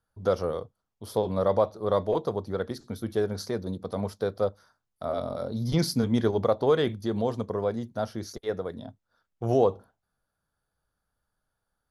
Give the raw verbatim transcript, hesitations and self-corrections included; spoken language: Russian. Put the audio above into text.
даже условно работа вот в Европейском институте ядерных исследований, потому что это э, единственная в мире лаборатория, где можно проводить наши исследования. Вот.